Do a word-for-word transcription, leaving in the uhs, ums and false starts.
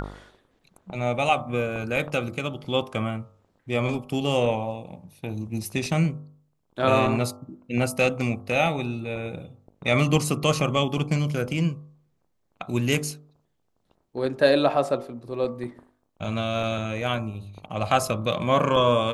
انا بلعب، لعبت قبل كده بطولات كمان. بيعملوا بطولة في البلاي ستيشن. آه، اه. الناس الناس تقدم وبتاع وال يعملوا دور ستاشر بقى ودور اتنين وتلاتين واللي يكسب. وانت ايه اللي حصل في البطولات دي؟ انا يعني على حسب بقى مرة